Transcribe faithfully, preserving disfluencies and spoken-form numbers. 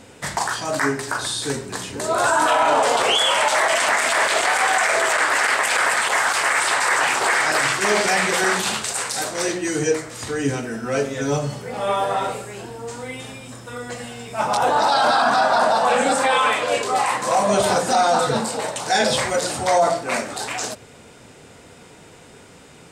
hundred signatures. Wow. And Bill Bankers, I believe you hit three hundred, right, Bill? Uh, three thirty-five. Who's counting? Almost a thousand. That's what Clark does.